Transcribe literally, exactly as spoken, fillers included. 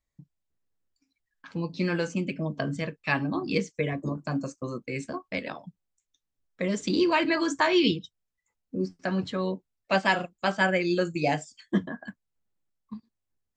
Como que uno lo siente como tan cercano y espera como tantas cosas de eso, pero, pero sí, igual me gusta vivir. Me gusta mucho pasar, pasar de los días.